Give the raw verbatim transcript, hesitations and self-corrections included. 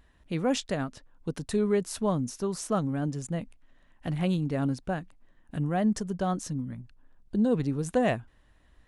He rushed out, with the two red swans still slung round his neck and hanging down his back, and ran to the dancing ring, but nobody was there.